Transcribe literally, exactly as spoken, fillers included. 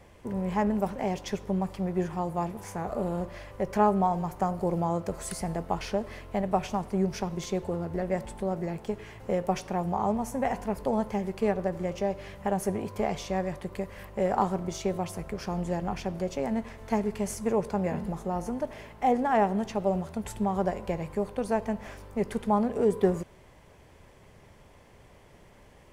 Həmin vaxt əgər çırpınma kimi bir hal varsa, travma almaqdan qorumalıdır, xüsusən də başı. Yəni başın altında yumşaq bir şey qoyula bilər və ya tutula bilər ki, baş travma almasın və ətrafda ona təhlükə yarada biləcək hər hansı bir iti əşya və yaxud ki, ağır bir şey varsa ki, uşağın üzərinə aşa biləcək. Yəni təhlükəsiz bir ortam yaratmaq lazımdır. Əlini, ayağını çabalamaqdan tutmağa da gərək yoxdur. Zaten tutmanın öz dövrü.